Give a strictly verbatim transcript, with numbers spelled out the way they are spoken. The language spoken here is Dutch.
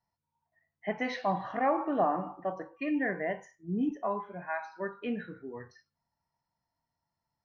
Het is van groot belang dat de kinderwet niet overhaast wordt ingevoerd.